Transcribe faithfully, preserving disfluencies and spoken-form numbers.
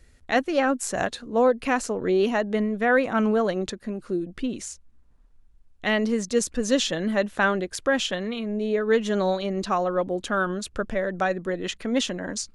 At the outset, Lord Castlereagh had been very unwilling to conclude peace, and his disposition had found expression in the original intolerable terms prepared by the British commissioners.